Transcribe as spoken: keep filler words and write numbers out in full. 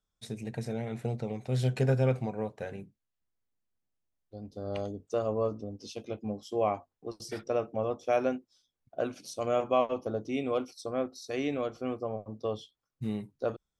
وصلت لكأس العالم ألفين وتمنتاشر كده ثلاث مرات تقريبا. ده انت جبتها برضه، انت شكلك موسوعة، وصلت ثلاث مرات فعلا. ألف وتسعمية وأربعة وتلاتين و1990 و2018. مم.